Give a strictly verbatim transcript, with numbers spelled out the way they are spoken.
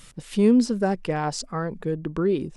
The fumes of that gas aren't good to breathe.